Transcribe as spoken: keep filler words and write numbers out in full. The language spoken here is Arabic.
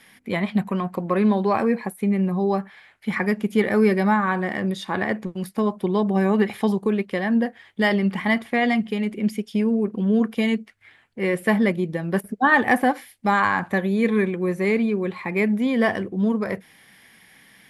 يعني احنا كنا مكبرين الموضوع قوي وحاسين ان هو في حاجات كتير قوي يا جماعة على مش على قد مستوى الطلاب وهيقعدوا يحفظوا كل الكلام ده. لا، الامتحانات فعلا كانت ام سي كيو والامور كانت آه، سهلة جدا. بس مع الأسف مع تغيير الوزاري والحاجات دي لا الأمور بقت